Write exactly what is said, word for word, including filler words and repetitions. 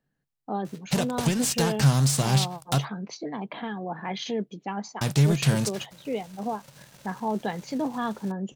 呃，怎么说 Head up 呢？就 是 quince.com slash 呃，up 长期来看，我还是比较想 five day 就是 returns 做程序员的话，然后短期的话可能